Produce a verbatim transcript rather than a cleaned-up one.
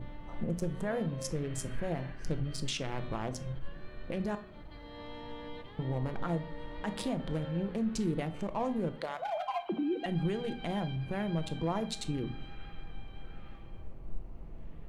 "It's a very mysterious affair," said Missus Shadd, rising. "And I, woman, I, I can't blame you, indeed, after all you have done, and really am very much obliged to you."